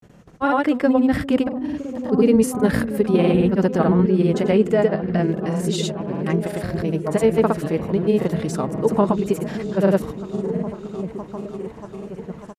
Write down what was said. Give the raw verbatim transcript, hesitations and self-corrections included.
Anregungen, die ich gebe. Und ihr müsst euch für die eine oder die andere entscheiden. Ähm, es ist einfach ein bisschen sehr einfach, vielleicht nicht, vielleicht ist es auch kompliziert.